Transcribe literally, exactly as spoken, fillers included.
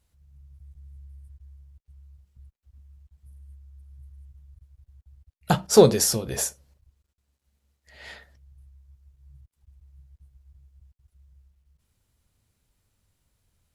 あ、そうです、そうです。